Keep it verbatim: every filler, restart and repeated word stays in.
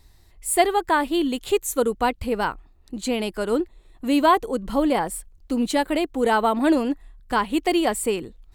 सर्व काही लिखित स्वरूपात ठेवा, जेणेकरून विवाद उद्भवल्यास तुमच्याकडे पुरावा म्हणून काहीतरी असेल.